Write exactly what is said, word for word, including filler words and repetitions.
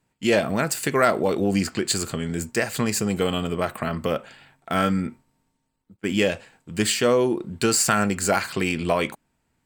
yeah, I'm going to have to figure out why all these glitches are coming. There's definitely something going on in the background, but um, but yeah, the show does sound exactly like